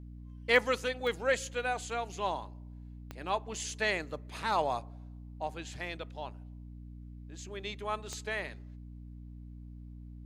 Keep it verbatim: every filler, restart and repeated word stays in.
Everything we've rested ourselves on cannot withstand the power of His hand upon it. This we need to understand.